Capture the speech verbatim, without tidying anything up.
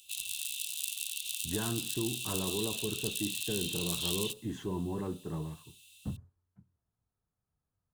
Yang Tzu alabó la fuerza física del trabajador y su amor al trabajo.